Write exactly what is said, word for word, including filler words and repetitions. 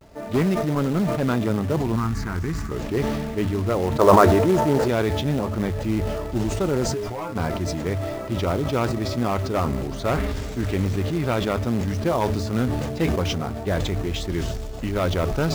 Gemlik Limanı'nın hemen yanında bulunan serbest bölge ve yılda ortalama yedi yüz bin ziyaretçinin akın ettiği uluslararası fuar merkeziyle ticari cazibesini artıran Bursa, ülkemizdeki ihracatın yüzde altısını tek başına gerçekleştirir. İhracatta